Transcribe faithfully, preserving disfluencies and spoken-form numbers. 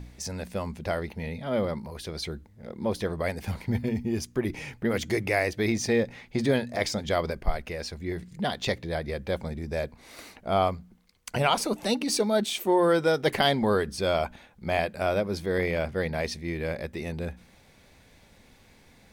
in the film photography community. I mean, most of us are, most everybody in the film community is pretty pretty much good guys, but he's uh, he's doing an excellent job with that podcast. So if you've not checked it out yet, definitely do that. Um, and also, thank you so much for the the kind words, uh, Matt. Uh, that was very uh, very nice of you to, at the end of.